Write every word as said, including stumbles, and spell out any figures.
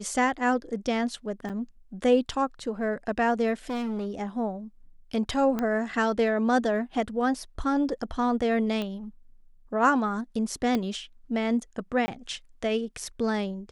sat out a dance with them. They talked to her about their family at home, and told her how their mother had once punned upon their name. Rama, in Spanish, meant a branch, they explained.